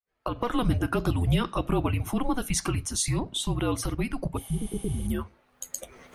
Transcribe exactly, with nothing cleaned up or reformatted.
El Parlament de Catalunya aprova l'Informe de Fiscalització sobre el Servei d'Ocupació de Catalunya.